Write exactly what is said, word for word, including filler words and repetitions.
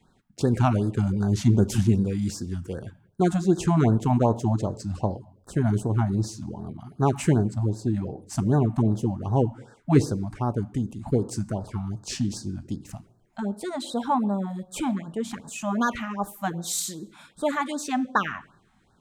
践踏了一个男性的尊严的意思就对了。那就是邱南撞到左脚之后，确然说他已经死亡了嘛，那确然之后是有什么样的动作，然后为什么他的弟弟会知道他弃尸的地方？呃，这个时候呢，确然就想说，那他要分尸，所以他就先把